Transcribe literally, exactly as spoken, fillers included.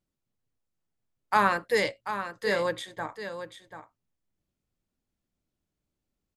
啊，对啊，对，我知道，对，我知道。